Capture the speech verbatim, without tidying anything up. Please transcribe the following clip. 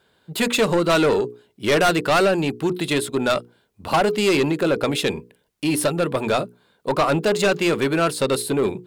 అధ్యక్ష హోదాలో ఏడాది కాలాన్ని పూర్తి చేసుకున్న భారతీయ ఎన్నికల కమిషన్ ఈ సందర్భంగా ఒక అంతర్జాతీయ వెబినార్ సదస్సును